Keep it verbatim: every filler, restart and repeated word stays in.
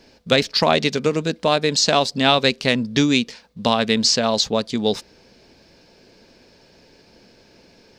They've tried it a little bit by themselves. Now they can do it by themselves. What you will